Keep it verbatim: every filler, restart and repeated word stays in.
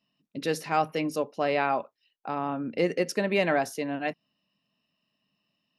and just how things will play out. Um, it, it's going to be interesting. And I